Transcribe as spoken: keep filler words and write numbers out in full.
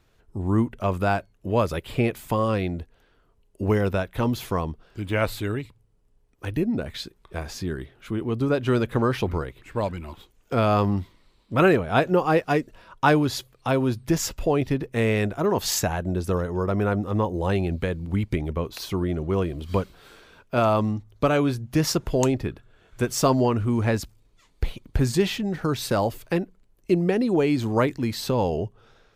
root of that was. I can't find where that comes from. Did you ask Siri? I didn't actually ask Siri. Should we, we'll do that during the commercial break. She probably knows. Um, but anyway, I no, I, I, I was, I was disappointed, and I don't know if saddened is the right word. I mean, I'm, I'm not lying in bed weeping about Serena Williams, but, um, but I was disappointed that someone who has p- positioned herself, and in many ways rightly so,